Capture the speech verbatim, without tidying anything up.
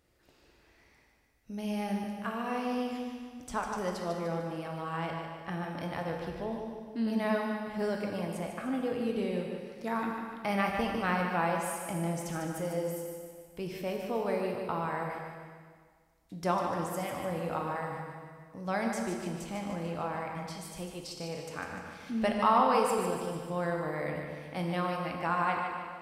Man, I talk to the twelve-year-old me a lot, um, and other people, mm-hmm. you know, who look at me and say, I want to do what you do. Yeah. And I think my advice in those times is be faithful where you are. Don't resent where you are. Learn to be content where you are, and just take each day at a time. Mm-hmm. But always be looking forward and knowing that God